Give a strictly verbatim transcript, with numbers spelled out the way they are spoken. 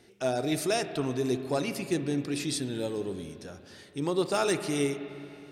eh, riflettono delle qualifiche ben precise nella loro vita, in modo tale che